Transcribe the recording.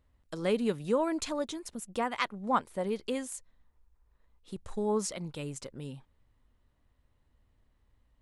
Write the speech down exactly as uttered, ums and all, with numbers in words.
A lady of your intelligence must gather at once that it is—" He paused and gazed at me.